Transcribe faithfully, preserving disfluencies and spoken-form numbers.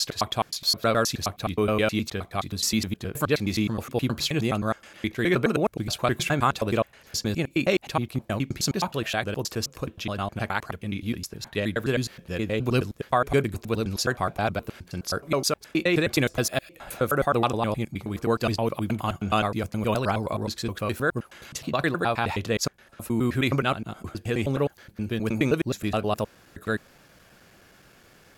Food, who been out and been with living a lot of